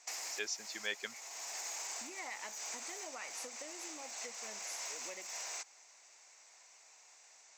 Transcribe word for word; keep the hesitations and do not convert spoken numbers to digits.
is since you make him. Yeah, I, I don't know why. So there isn't much difference when it